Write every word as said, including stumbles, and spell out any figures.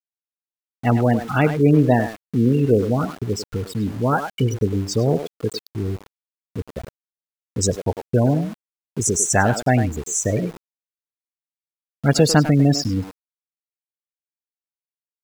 And when I bring that need or want to this person, what is the result that's created with them? Is it fulfilling? Is it satisfying? Is it safe? Or is there something missing?